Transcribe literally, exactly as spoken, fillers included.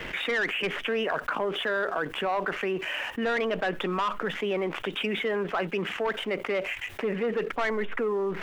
shared history, our culture, our geography, learning about democracy and institutions. I've been fortunate to, to visit primary schools